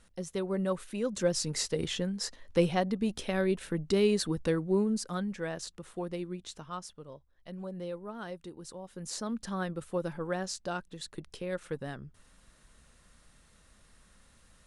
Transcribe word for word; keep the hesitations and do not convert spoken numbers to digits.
As there were no field dressing stations, they had to be carried for days with their wounds undressed before they reached the hospital, and when they arrived, it was often some time before the harassed doctors could care for them.